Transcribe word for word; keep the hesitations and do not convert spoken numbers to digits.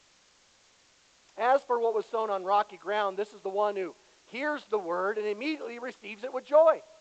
As for what was sown on rocky ground, this is the one who hears the word and immediately receives it with joy.